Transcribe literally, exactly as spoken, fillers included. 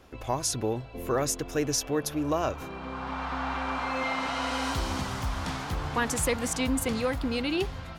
Possible for us to play the sports we love. Want to serve the students in your community?